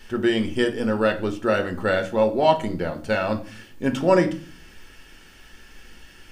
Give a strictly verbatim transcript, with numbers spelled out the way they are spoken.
after being hit in a reckless driving crash while walking downtown in twenty